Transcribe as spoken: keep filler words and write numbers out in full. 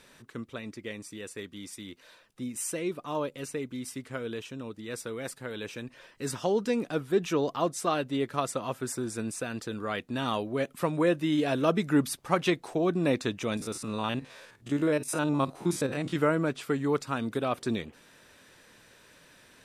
complaint against the S A B C. The Save Our S A B C Coalition, or the S O S Coalition, is holding a vigil outside the ICASA offices in Sandton right now, where, from where the uh, lobby group's project coordinator joins us online. Duduetsang Makhuse, thank you very much for your time. Good afternoon.